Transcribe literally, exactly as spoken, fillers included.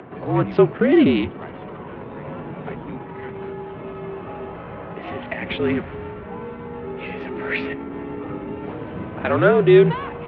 Oh, it's so pretty. Is it actually a... It is a person. I don't know, dude.